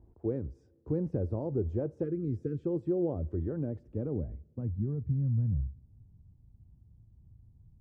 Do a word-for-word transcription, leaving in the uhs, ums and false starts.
Quince. Quince has all the jet-setting essentials you'll want for your next getaway, like European linen,